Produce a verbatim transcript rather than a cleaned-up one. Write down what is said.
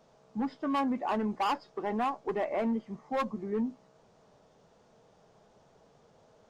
Musste man mit einem Gasbrenner oder Ähnlichem vorglühen?